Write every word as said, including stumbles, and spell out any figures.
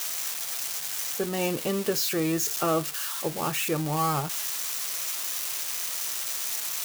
The main industries of Awashimara.